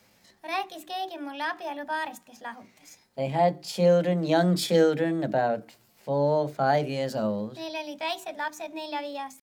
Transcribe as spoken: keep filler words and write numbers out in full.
Rääkis keegi mulle abielupaarist, kes lahutas. They had children, young children, about four, five years old. Neil olid väiksed lapsed, nelja-viiast.